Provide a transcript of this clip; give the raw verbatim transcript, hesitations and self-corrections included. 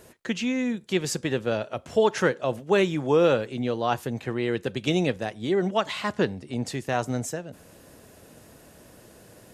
Could you give us a bit of a, a portrait of where you were in your life and career at the beginning of that year and what happened in two thousand seven?